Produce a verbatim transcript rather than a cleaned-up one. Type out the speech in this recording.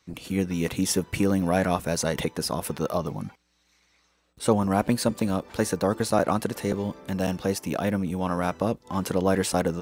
You can hear the adhesive peeling right off as I take this off of the other one. So when wrapping something up, place the darker side onto the table and then place the item you want to wrap up onto the lighter side of the